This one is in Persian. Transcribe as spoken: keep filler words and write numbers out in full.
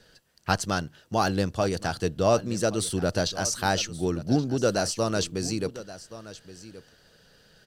حتما معلم پای تخت داد میزد و صورتش از خشم گلگون بود و دستانش به زیر